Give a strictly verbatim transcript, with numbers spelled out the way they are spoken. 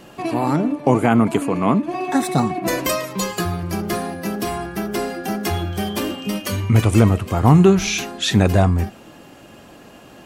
Χορν. Οργάνων και φωνών. Αυτό. Με το βλέμμα του παρόντος συναντάμε